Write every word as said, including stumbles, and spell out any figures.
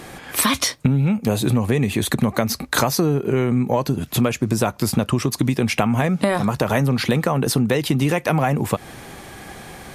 Was? Mhm, das ist noch wenig. Es gibt noch ganz krasse ähm, Orte, zum Beispiel besagtes Naturschutzgebiet in Stammheim. Ja. Da macht der Rhein so einen Schlenker und ist so ein Wäldchen direkt am Rheinufer.